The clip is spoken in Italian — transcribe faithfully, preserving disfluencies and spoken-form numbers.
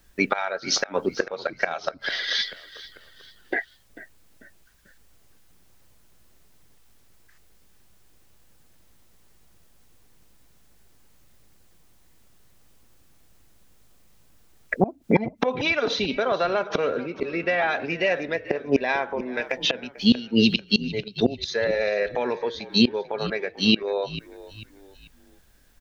ripara, sistema tutte le cose a casa. Un pochino sì, però dall'altro l'idea, l'idea di mettermi là con cacciavitini, vitine, vituzze, polo positivo, polo negativo,